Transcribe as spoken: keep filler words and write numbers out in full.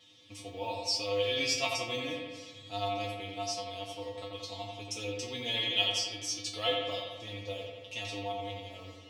for a while. So it is tough to win there. Um, they've been us on now for a couple of times, but to, to win there, you know, it's, it's, it's great, but at the end of the day, council one win, you know,